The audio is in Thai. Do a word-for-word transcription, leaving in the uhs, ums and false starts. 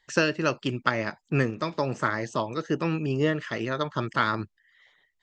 เซอร์ที่เรากินไปอ่ะหนึ่งต้องตรงสายสองก็คือต้องมีเงื่อนไขที่เราต้องทำตาม